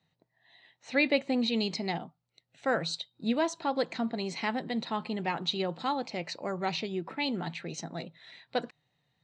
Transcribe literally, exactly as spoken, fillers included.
Three big things you need to know. First, U S public companies haven't been talking about geopolitics or Russia-Ukraine much recently, but